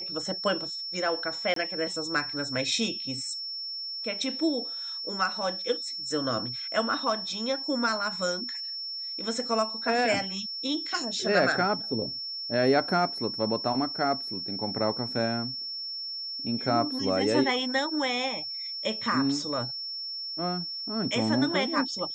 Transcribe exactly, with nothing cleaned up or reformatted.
que você põe pra virar o café naquelas máquinas mais chiques, que é tipo uma rodinha, eu não sei dizer o nome, é uma rodinha com uma alavanca e você coloca o café É, ali e encaixa na é, máquina. cápsula. É aí a cápsula, tu vai botar uma cápsula, tem que comprar o café em Mas cápsula. E essa aí, daí não é, é hum, cápsula. ah, ah, então eu Essa não não é conheço. cápsula.